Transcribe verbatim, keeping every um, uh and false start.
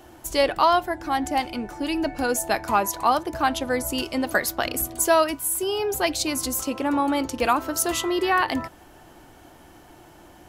did all of her content, including the post that caused all of the controversy in the first place. So it seems like she has just taken a moment to get off of social media and